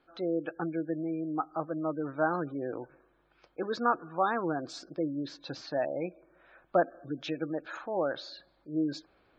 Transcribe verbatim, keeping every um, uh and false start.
under the name of another value. It was not violence, they used to say, but legitimate force used